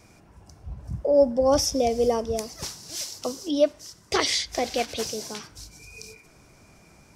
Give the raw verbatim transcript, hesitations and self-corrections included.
ओ boss level आ गया। अब ये टश करके फेंकेगा।